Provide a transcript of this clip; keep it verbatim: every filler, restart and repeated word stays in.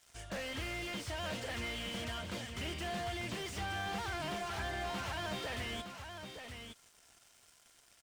اللي شاتنينا لتالي في